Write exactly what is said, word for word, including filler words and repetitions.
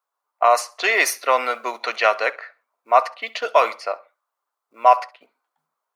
A z czyjej strony był to dziadek? Matki czy ojca? Matki.